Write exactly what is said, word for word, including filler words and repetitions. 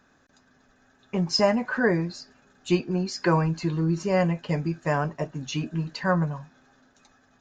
In Santa Cruz, jeepneys going to Louisiana can be found at the Jeepney Terminal.